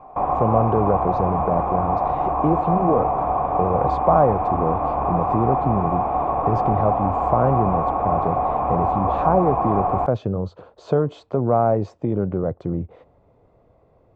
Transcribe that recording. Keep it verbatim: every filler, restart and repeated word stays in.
from underrepresented backgrounds. If you work or aspire to work in the theater community, this can help you find your next project. And if you hire theater professionals, search the Rise Theater Directory